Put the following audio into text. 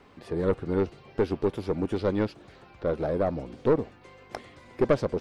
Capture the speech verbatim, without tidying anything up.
Serían los primeros presupuestos en muchos años tras la era Montoro. ¿Qué pasa? Pues